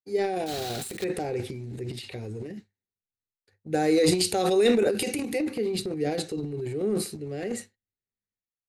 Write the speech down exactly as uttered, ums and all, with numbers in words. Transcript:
e a secretária aqui, daqui de casa, né? Daí a gente tava lembrando, porque tem tempo que a gente não viaja todo mundo junto e tudo mais.